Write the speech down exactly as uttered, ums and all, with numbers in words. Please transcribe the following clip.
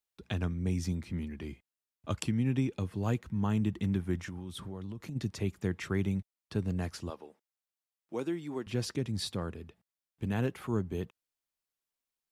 an amazing community. A community of like-minded individuals who are looking to take their trading to the next level. Whether you are just getting started, been at it for a bit,